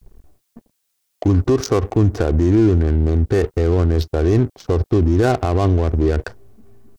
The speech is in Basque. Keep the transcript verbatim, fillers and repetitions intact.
Kultur sorkuntza dirudunen menpe egon ez dadin sortu dira abangoardiak.